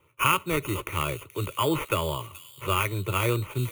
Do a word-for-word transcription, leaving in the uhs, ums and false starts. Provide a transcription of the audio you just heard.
Hartnäckigkeit und Ausdauer sagen dreiundfünfzig